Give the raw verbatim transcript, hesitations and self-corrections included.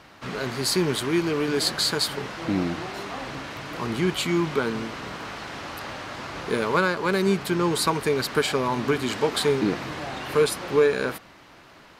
And he seems really, really successful mm. on YouTube. And yeah, when I when I need to know something special on British boxing, yeah. first way. Uh,